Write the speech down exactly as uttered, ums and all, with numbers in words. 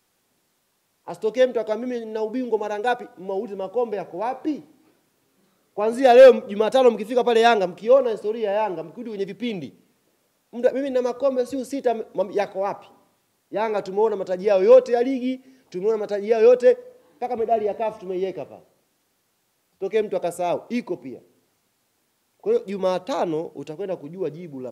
Asitokee mtu akawa mimi nina ubingwa mara ngapi, maulize makombe yako wapi? Kuanzia leo Jumatano mkifika pale Yanga, mkiona historia ya Yanga, mkirudi kwenye vipindi, mimi nina makombe sio sita, yako wapi? Yanga tumeona mataji yao yote ya ligi, tumeona mataji yao yote, mpaka medali ya kafu tumeiweka pale. Tokee mtu akasahau, iko pia. Kwa hiyo Jumatano utakwenda kujua jibu la